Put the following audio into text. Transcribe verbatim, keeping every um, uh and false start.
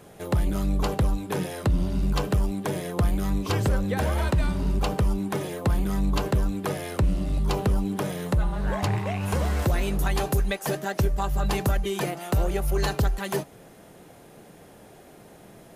Why not go down there? Mm, go down there. Why not go down there? Mm, go down there. Why not go down there? Mm, go down there. Wine for your good make sweat a drip off of me body, yeah. Oh, you full of chat and you